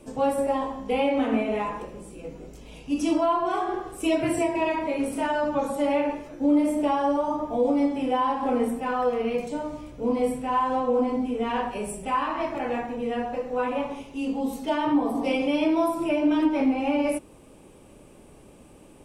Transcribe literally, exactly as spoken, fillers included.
respuesta de manera eficiente. Y Chihuahua siempre se ha caracterizado por ser un estado o una entidad con estado de derecho, un estado, una entidad estable para la actividad pecuaria, y buscamos, tenemos que mantener